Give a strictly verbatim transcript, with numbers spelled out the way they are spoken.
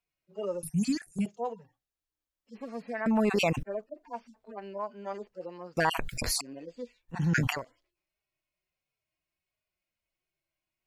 puedo decir, mi pobre. Eso funciona muy bien. Pero ¿qué pasa cuando no les podemos dar la opción de elegir? Uh-huh.